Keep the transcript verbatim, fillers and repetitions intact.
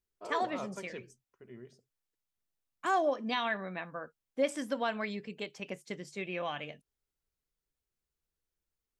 television oh, wow. series. Pretty recent. Oh, now I remember. This is the one where you could get tickets to the studio audience.